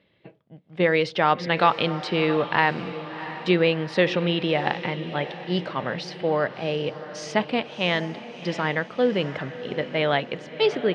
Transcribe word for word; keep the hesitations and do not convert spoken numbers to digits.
various jobs, and I got into um, doing social media and like e-commerce for a secondhand designer clothing company that they like. It's basically